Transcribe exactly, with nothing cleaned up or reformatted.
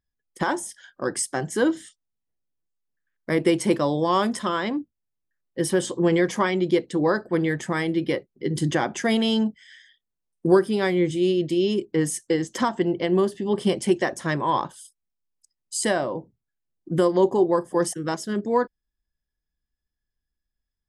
tests are expensive, right? They take a long time, especially when you're trying to get to work, when you're trying to get into job training. Working on your G E D is, is tough, and, and most people can't take that time off. So the local workforce investment board